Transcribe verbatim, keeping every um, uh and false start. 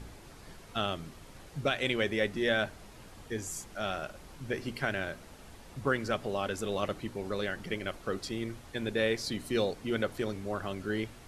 Um, but anyway, the idea is uh, that he kind of brings up a lot is that a lot of people really aren't getting enough protein in the day, so you feel you end up feeling more hungry